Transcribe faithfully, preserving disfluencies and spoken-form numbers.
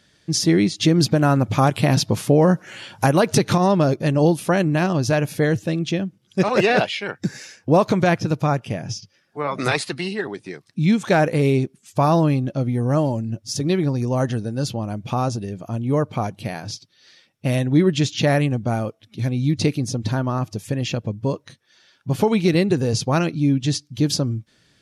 series. Jim's been on the podcast before. I'd like to call him a, an old friend now. Is that a fair thing, Jim? Oh, yeah, sure. Welcome back to the podcast. Well, nice to be here with you. You've got a following of your own, significantly larger than this one, I'm positive, on your podcast. And we were just chatting about kind of you taking some time off to finish up a book. Before we get into this, why don't you just give some